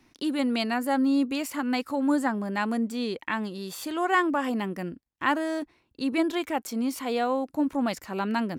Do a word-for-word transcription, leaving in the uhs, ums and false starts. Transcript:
Event मेनेजारनि बे सान्नायखौ मोजां मोनामोन दि आं इसेल' रां बाहायनांगोन आरो इभेन्ट रैखाथिनि सायाव कमप्रमाइस खालामनांगोन।